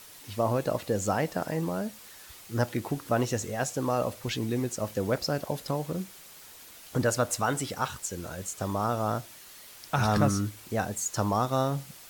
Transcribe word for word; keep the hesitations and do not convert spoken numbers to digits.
Ich war heute auf der Seite einmal und habe geguckt, wann ich das erste Mal auf Pushing Limits auf der Website auftauche. Und das war zwanzig achtzehn, als Tamara, Ach, krass. Ähm, ja, als Tamara